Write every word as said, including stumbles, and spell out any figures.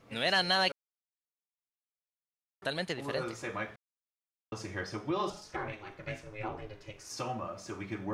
No era nada totalmente diferente. So Will is saying, like, basically we all need to take Soma so we could work